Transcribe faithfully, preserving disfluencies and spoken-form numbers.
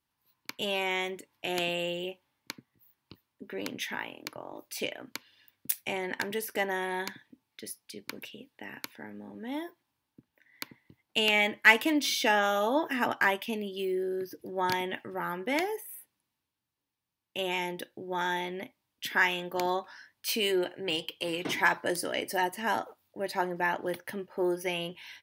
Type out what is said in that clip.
and a green triangle too. And I'm just gonna just duplicate that for a moment. And I can show how I can use one rhombus and one triangle to make a trapezoid. So that's how we're talking about with composing